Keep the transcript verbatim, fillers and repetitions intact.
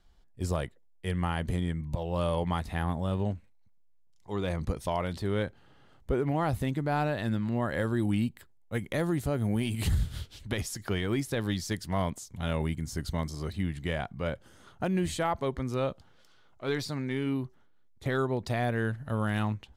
is like, in my opinion, below my talent level, or they haven't put thought into it. But the more I think about it, and the more every week, like every fucking week, basically, at least every six months. I know a week and six months is a huge gap, but a new shop opens up. Or there's some new terrible tatter around.